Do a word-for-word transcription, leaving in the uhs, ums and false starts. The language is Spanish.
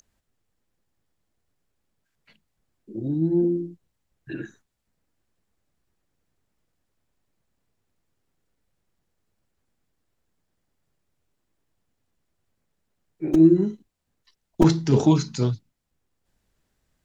Mm, mm, justo, justo.